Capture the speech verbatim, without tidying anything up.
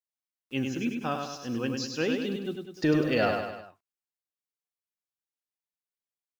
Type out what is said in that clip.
in three puffs and went straight into the still air.